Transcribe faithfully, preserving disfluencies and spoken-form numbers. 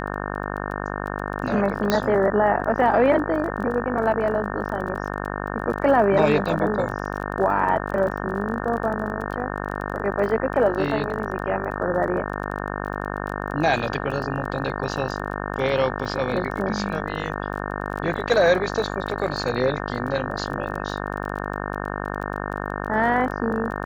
No, imagínate verla, o sea, obviamente yo creo que no la vi a los dos años. Yo creo que la vi a, no, yo tampoco. a los cuatro, cinco, cuando mucho. Porque pues yo creo que a los dos sí. años ni siquiera me acordaría. Nah, no te acuerdas de un montón de cosas. Pero pues a ver, sí, yo sí. creo que sí la vi. Yo creo que la haber visto es justo cuando salió el kinder, más o menos. Ah, sí.